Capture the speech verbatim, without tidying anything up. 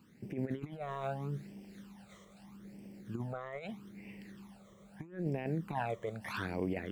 พิมพ์วันนี้หรือยังรู้ไหมเรื่องนั้นกลายเป็นข่าวใหญ่